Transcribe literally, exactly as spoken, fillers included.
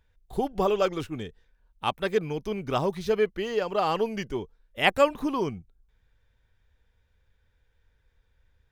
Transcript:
খুব ভালো লাগল শুনে! আপনাকে নতুন গ্রাহক হিসাবে পেয়ে আমরা আনন্দিত। অ্যাকাউন্ট খুলুন।